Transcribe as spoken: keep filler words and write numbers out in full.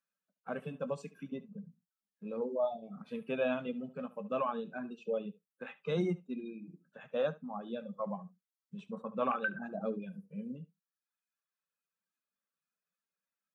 عارف انت باثق فيه جدا، اللي هو عشان كده يعني ممكن افضله عن الاهلي شويه في حكايه ال... في حكايات معينه طبعا، مش بفضله عن الاهلي قوي يعني، فاهمني؟